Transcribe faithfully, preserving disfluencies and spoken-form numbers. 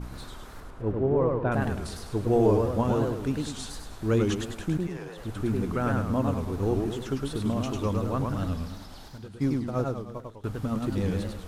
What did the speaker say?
A war of bandits, the war of wild beasts, raged two years between the Grand Monarch with all his troops and marshals on the one hand, and a few thousand of mountaineers